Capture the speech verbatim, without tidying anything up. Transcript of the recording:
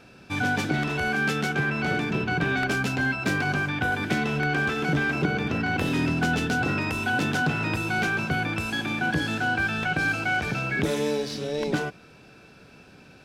Missing